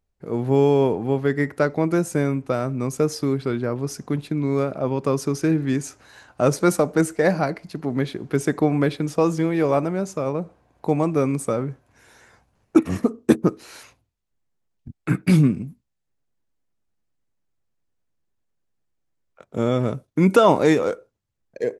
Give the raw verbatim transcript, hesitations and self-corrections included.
Eu vou, vou ver o que que tá acontecendo, tá? Não se assusta, já você continua a voltar ao seu serviço. Aí os pessoal pensam que é hack, tipo, mexe, o P C como mexendo sozinho e eu lá na minha sala, comandando, sabe? Aham. Então, eu,